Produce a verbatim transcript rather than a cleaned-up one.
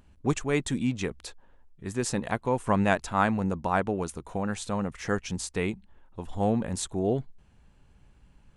Which way to Egypt? Is this an echo from that time when the Bible was the cornerstone of church and state, of home and school?